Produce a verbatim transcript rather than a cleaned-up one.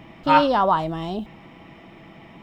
พี่อย่าไหวไหม